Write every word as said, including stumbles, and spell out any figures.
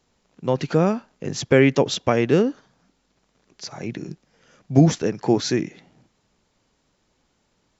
Nautica and Sperry Top Spider, Cider, Boost and Kose